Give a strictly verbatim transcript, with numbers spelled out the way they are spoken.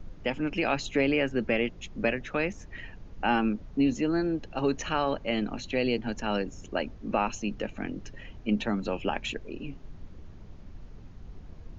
definitely Australia is the better better choice. Um, New Zealand hotel and Australian hotel is like vastly different in terms of luxury.